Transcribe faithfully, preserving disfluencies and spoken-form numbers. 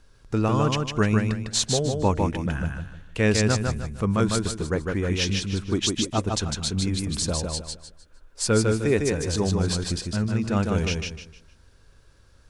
The large-brained, small-bodied man cares nothing for most of the recreations with which the other types amuse themselves, so the theatre is almost his only diversion.